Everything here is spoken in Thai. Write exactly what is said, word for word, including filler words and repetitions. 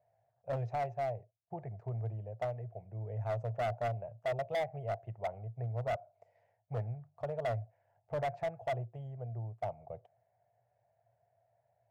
เออใช่ใช่พูดถึงทุนพอดีเลยตอนนี้ผมดูไอ้ House of Dragon น่ะตอนแรกๆมีแอบผิดหวังนิดนึงว่าแบบเหมือนเขาเรียกอะไร production quality มันดูต่ำกว่า